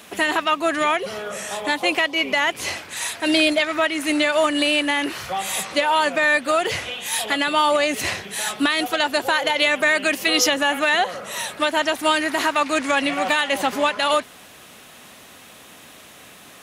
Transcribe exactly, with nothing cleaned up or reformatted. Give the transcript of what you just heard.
And have a good run. And I think I did that. I mean, everybody's in their own lane and they're all very good. And I'm always mindful of the fact that they're very good finishers as well. But I just wanted to have a good run regardless of what the outcome.